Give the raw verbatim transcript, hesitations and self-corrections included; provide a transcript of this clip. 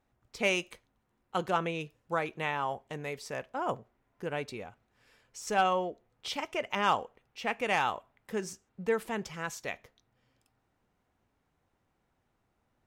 take a gummy right now. And they've said, oh, good idea. So check it out. Check it out because they're fantastic.